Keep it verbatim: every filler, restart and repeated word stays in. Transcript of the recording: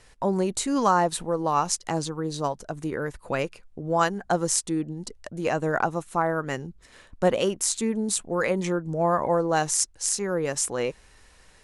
Only two lives were lost as a result of the earthquake, one of a student, the other of a fireman, but eight students were injured more or less seriously.